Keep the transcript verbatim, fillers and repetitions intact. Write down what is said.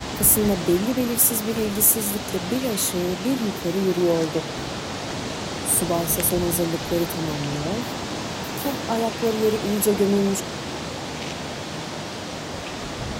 Kafasında belli belirsiz bir ilgisizlikle bir aşağı bir yukarı yürüyordu. Subay ise son hazırlıkları tamamlıyor, tam ayakları yere iyice gömülmüş